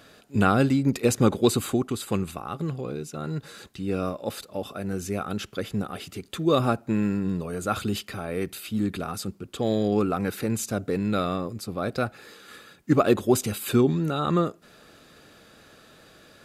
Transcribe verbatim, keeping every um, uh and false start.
Naheliegend erstmal große Fotos von Warenhäusern, die ja oft auch eine sehr ansprechende Architektur hatten, neue Sachlichkeit, viel Glas und Beton, lange Fensterbänder und so weiter. Überall groß der Firmenname.